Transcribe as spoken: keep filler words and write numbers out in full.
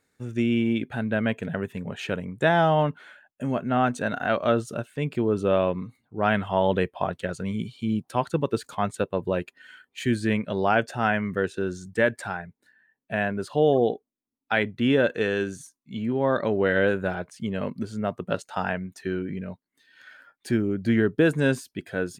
the pandemic and everything was shutting down and whatnot. And I, I was, I think it was um Ryan Holiday podcast, and he he talked about this concept of like choosing a live time versus dead time. And this whole idea is you are aware that, you know, this is not the best time to, you know, to do your business because